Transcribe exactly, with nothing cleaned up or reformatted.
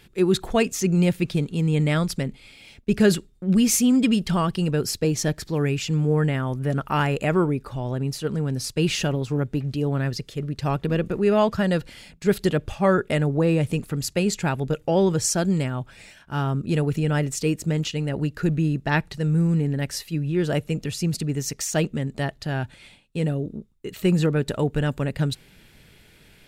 It was quite significant in the announcement because we seem to be talking about space exploration more now than I ever recall. I mean, certainly when the space shuttles were a big deal when I was a kid, we talked about it, but we've all kind of drifted apart and away, I think, from space travel. But all of a sudden now, um, you know, with the United States mentioning that we could be back to the moon in the next few years, I think there seems to be this excitement that, uh, you know, things are about to open up when it comes